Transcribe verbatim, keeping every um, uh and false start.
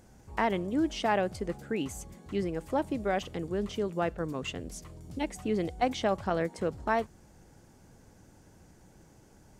Add a nude shadow to the crease using a fluffy brush and windshield wiper motions. Next, use an eggshell color to apply